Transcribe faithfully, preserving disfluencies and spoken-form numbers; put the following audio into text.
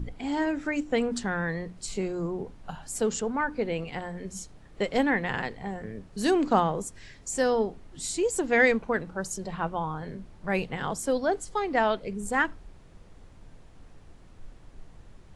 Everything turned to uh, social marketing and the internet and Zoom calls. So she's a very important person to have on right now. So let's find out exactly